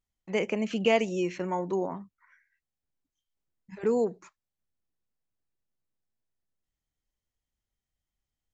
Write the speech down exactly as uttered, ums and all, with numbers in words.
ده كان في جري في الموضوع. هروب.